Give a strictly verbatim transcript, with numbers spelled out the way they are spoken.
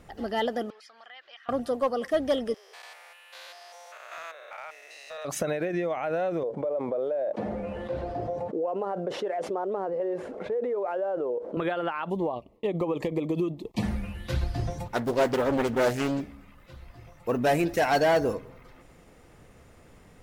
magaalada Dhuusamareeb ee xarunta gobolka Galgaduud. Radio Cadaado balanballe waa Mahad Bashiir Cismaan Mahad Xiliif Radio Cadaado magaalada Caabudwaaq ee gobolka Galgaduud. Cabduqaadir Umar Ibrahim warbaahinta Cadaado